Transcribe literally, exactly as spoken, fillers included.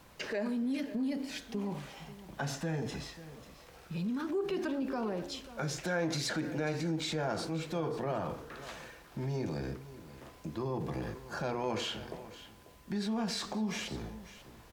Ой, нет, нет, что? Останьтесь. Я не могу, Петр Николаевич. Останьтесь хоть на один час. Ну что вы, право. Милая, добрая, хорошая. Без вас скучно.